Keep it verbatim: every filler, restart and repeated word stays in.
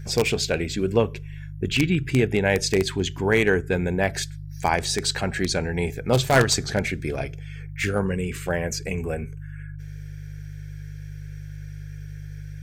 social studies, you would look, the G D P of the United States was greater than the next five, six countries underneath it. And those five or six countries would be like Germany, France, England.